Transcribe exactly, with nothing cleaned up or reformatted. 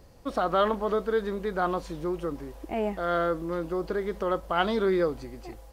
साधारण पद्धति रे जिमती धान सिझौचंती जो थरे कि तळे पानी रही जाउची किछि